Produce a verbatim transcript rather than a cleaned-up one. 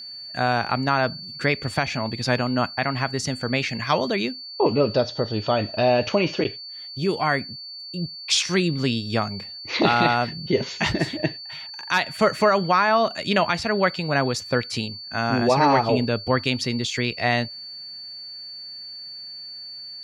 uh, I'm not a great professional because I don't know, I don't have this information. How old are you? Oh, no, that's perfectly fine. Uh, twenty-three. You are extremely young. Uh, yes. I, for, for a while, you know, I started working when I was thirteen. Uh, wow. I started working in the board games industry, and